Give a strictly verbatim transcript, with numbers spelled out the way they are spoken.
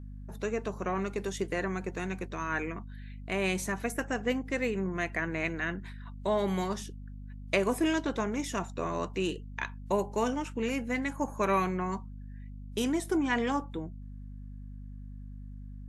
αυτό για το χρόνο και το σιδέρωμα και το ένα και το άλλο. Ε, σαφέστατα δεν κρίνουμε κανέναν, όμως εγώ θέλω να το τονίσω αυτό, ότι ο κόσμος που λέει δεν έχω χρόνο είναι στο μυαλό του.